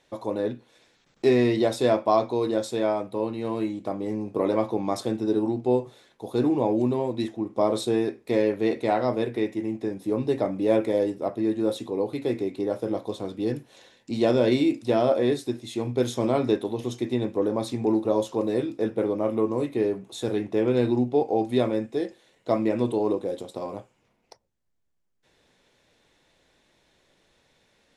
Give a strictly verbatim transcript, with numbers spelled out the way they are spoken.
con él, eh, ya sea Paco, ya sea Antonio y también problemas con más gente del grupo, coger uno a uno, disculparse, que, ve- que haga ver que tiene intención de cambiar, que ha pedido ayuda psicológica y que quiere hacer las cosas bien. Y ya de ahí ya es decisión personal de todos los que tienen problemas involucrados con él, el perdonarlo o no y que se reintegre en el grupo, obviamente cambiando todo lo que ha hecho hasta ahora.